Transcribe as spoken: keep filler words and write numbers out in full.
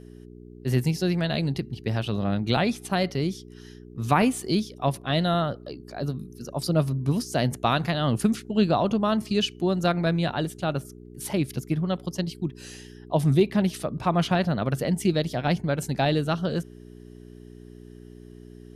Ist jetzt nicht so, dass ich meinen eigenen Tipp nicht beherrsche, sondern gleichzeitig weiß ich auf einer, also auf so einer Bewusstseinsbahn, keine Ahnung, fünfspurige Autobahn, vier Spuren sagen bei mir, alles klar, das ist safe, das geht hundertprozentig gut. Auf dem Weg kann ich ein paar Mal scheitern, aber das Endziel werde ich erreichen, weil das eine geile Sache ist.